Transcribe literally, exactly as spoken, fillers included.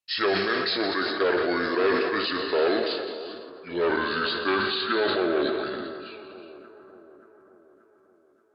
Si augment sobre carbohidrats vegetals i la resistència a malalties.